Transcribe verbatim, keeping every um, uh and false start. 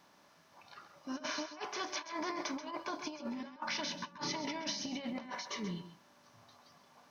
The flight attendant winked at the obnoxious passenger seated next to me.